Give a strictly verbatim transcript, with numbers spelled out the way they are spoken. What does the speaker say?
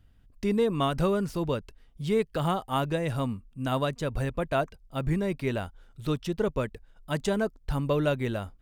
तिने माधवनसोबत 'ये कहाँ आ गए हम' नावाच्या भयपटात अभिनय केला, जो चित्रपट अचानक थांबवला गेला.